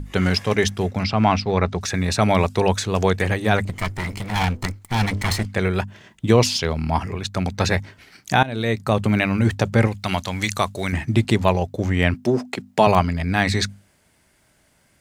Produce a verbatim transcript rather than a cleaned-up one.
syrjimättömyys todistuu, kun saman suorituksen ja samoilla tuloksilla voi tehdä jälkikäteenkin äänen käsittelyllä, jos se on mahdollista, mutta se äänen leikkautuminen on yhtä peruuttamaton vika kuin digivalokuvien puhkipalaminen. Näin siis